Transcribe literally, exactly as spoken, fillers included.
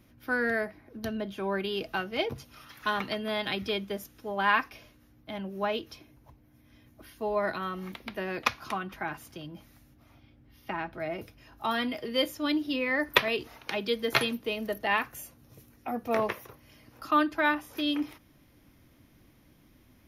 for the majority of it. Um, and then I did this black and white for um, the contrasting fabric. On this one here, right, I did the same thing. The backs are both contrasting.